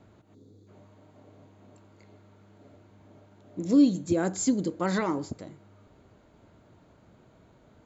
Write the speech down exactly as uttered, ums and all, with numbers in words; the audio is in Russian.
выйди отсюда пожалуйста